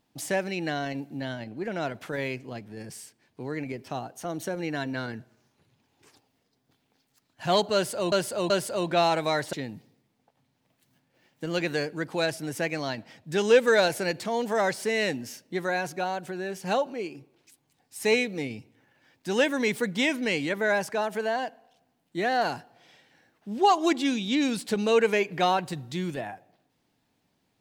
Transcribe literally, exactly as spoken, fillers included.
seventy-nine nine. We don't know how to pray like this, but we're going to get taught. Psalm seventy-nine nine. Help us, O us, O us, O God of our salvation. Then look at the request in the second line. Deliver us and atone for our sins. You ever ask God for this? Help me. Save me. Deliver me. Forgive me. You ever ask God for that? Yeah. What would you use to motivate God to do that?